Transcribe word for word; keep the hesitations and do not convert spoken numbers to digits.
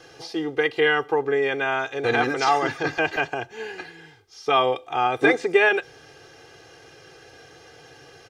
See you back here probably in, uh, in half minutes. an hour. So uh, thanks again.